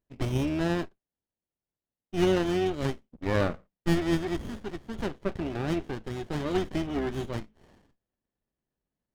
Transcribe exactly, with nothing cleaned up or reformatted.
being that. You know what I mean? Like, yeah. It, it, it's just it's such a fucking mindset thing. It's like all these people were just like